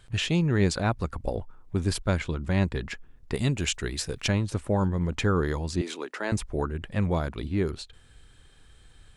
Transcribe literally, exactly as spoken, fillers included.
Machinery is applicable, with this special advantage, to industries that change the form of materials easily transported and widely used.